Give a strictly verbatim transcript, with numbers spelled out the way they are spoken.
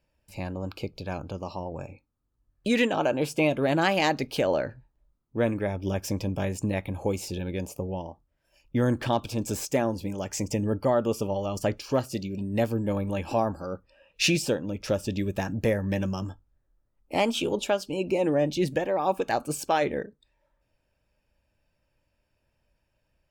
handle and kicked it out into the hallway. You do not understand, Ren. I had to kill her. Ren grabbed Lexington by his neck and hoisted him against the wall. Your incompetence astounds me, Lexington. Regardless of all else, I trusted you to never knowingly harm her. She certainly trusted you with that bare minimum. And she will trust me again, Ren. She's better off without the spider.